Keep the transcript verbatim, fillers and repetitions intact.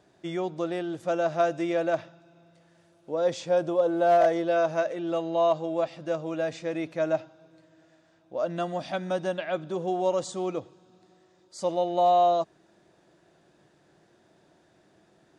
يضلل فلا هادي له وأشهد أن لا إله إلا الله وحده لا شريك له وأن محمدًا عبده ورسوله صلى الله